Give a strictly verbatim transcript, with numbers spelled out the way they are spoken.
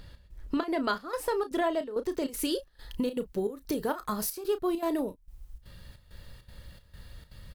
మన మహాసముద్రాల లోతు తెలిసి నేను పూర్తిగా ఆశ్చర్యపోయాను.